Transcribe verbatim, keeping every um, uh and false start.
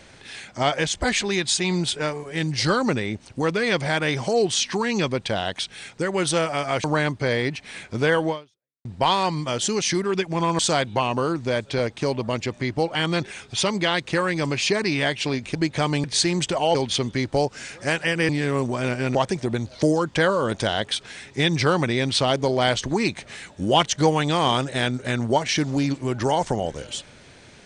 Uh, especially, it seems, uh, in Germany, where they have had a whole string of attacks. There was a, a rampage. There was bomb, a suicide shooter that went on a side bomber that uh, killed a bunch of people, and then some guy carrying a machete actually becoming seems to all killed some people, and and, and you know, and, and I think there have been four terror attacks in Germany inside the last week. What's going on, and and what should we draw from all this?